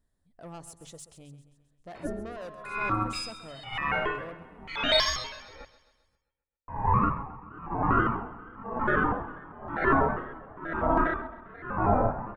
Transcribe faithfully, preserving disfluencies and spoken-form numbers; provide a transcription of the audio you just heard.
O auspicious king, that Zimurd called for succor at our Lord.